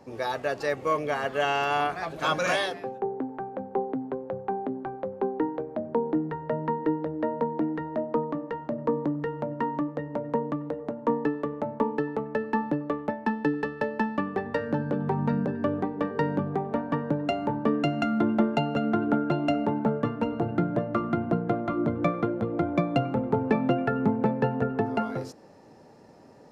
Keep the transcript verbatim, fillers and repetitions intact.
Nggak ada cebong, nggak ada kampret.